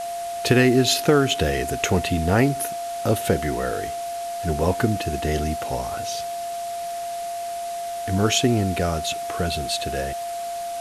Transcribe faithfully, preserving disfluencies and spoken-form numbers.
Today is Thursday, the twenty-ninth of February, and welcome to the Daily Pause. Immersing in God's presence today,